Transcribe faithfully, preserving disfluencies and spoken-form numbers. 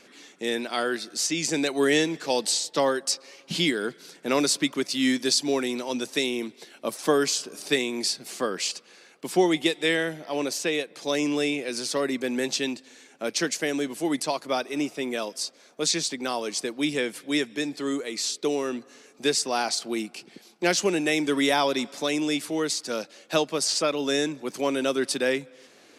in our season that we're in called Start Here. And I want to speak with you this morning on the theme of first things first. Before we get there, I want to say it plainly, as it's already been mentioned. Uh, church family, before we talk about anything else, let's just acknowledge that we have we have been through a storm this last week. And I just want to name the reality plainly for us to help us settle in with one another today.